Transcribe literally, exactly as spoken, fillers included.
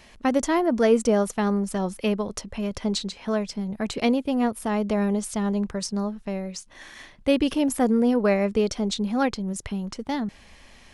By the time the Blaisdells found themselves able to pay attention to Hillerton or to anything outside their own astounding personal affairs, they became suddenly aware of the attention Hillerton was paying to them.